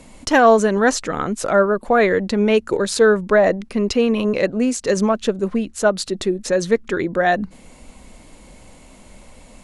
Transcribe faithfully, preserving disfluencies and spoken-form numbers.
Hotels and restaurants are required to make or serve bread containing at least as much of the wheat substitutes as Victory bread.